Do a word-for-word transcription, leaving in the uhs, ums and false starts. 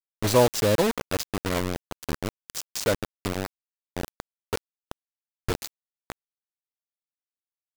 Results settled.